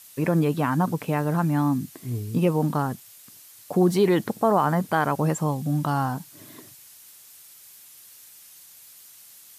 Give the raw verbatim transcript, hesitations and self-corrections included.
이런 얘기 안 하고 계약을 하면 음. 이게 뭔가 고지를 똑바로 안 했다라고 해서 뭔가